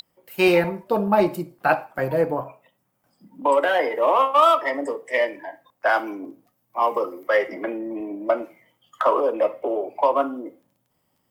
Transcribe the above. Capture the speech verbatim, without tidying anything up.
แทนต้นไม้ที่ตัดไปได้บ่บ่ได้ดอกให้มันทดแทนฮะตามเอาเบิ่งไปนี่มันมันเขาเอิ้นว่าปลูกเพราะมัน